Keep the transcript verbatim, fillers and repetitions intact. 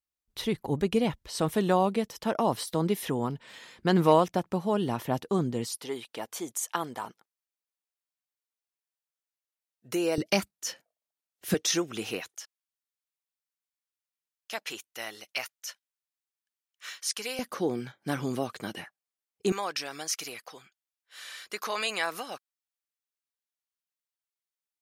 Tryck och begrepp som förlaget tar avstånd ifrån men valt att behålla för att understryka tidsandan. Del ett. Förtrolighet. Kapitel ett. Skrek hon när hon vaknade. I mardrömmen skrek hon. Det kom inga vak.